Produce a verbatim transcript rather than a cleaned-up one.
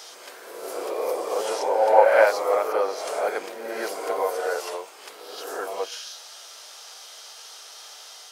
Uh, just a little more passive, but I feel I could easily pick off of that, so it's pretty much